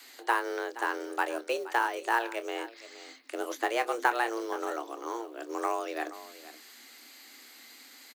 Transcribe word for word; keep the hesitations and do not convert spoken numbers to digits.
tan, tan variopinta y tal que me, que me gustaría contarla en un monólogo, ¿no? El monólogo divertido.